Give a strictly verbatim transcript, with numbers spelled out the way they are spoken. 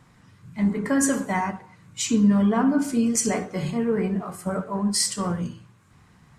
And because of that, she no longer feels like the heroine of her own story.